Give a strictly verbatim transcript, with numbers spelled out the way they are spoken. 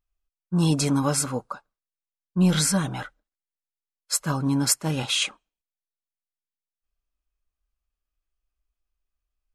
Ни единого звука. Мир замер. Стал ненастоящим.